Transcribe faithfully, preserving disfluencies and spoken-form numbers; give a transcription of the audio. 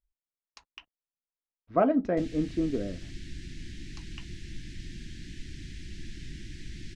Valentine en chieng' johera.